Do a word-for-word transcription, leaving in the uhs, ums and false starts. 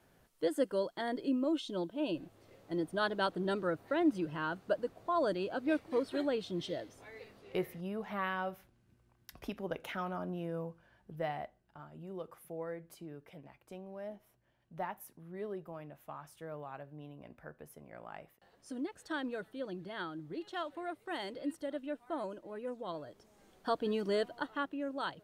physical and emotional pain. And it's not about the number of friends you have, but the quality of your close relationships. If you have people that count on you, that uh, you look forward to connecting with, that's really going to foster a lot of meaning and purpose in your life. So next time you're feeling down, reach out for a friend instead of your phone or your wallet, helping you live a happier life.